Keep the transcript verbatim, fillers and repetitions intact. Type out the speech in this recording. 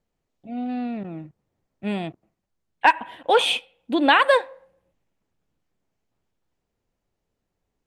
Hum, hum. Ah, oxi, do nada?